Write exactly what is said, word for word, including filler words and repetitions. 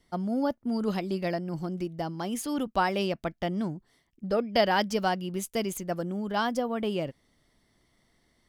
ಮೂವತ್ತ್ಮೂರು ಹಳ್ಳಿಗಳನ್ನು ಹೊಂದಿದ್ದ ಮೈಸೂರು ಪಾಳೆಯಪಟ್ಟನ್ನು ದೊಡ್ಡ ರಾಜ್ಯವಾಗಿ ವಿಸ್ತರಿಸಿದವನು ರಾಜ ಒಡೆಯರ್.